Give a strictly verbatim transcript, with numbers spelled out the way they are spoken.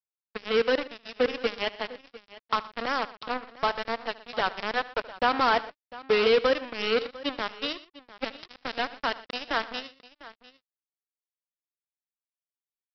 वेळेवर डिलिव्हरी देण्यासाठी आपला आपल्या उत्पादनासाठी लागणारा कच्चा माल वेळेवर मिळेल की नाही याची मला खात्री नाही.